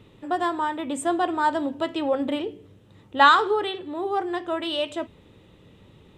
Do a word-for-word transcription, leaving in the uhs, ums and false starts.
ஒன்பதாம் ஆண்டு டிசம்பர் மாதம் முப்பத்தி ஒன்றில் லாகூரில் மூவர்ண கொடி ஏற்ற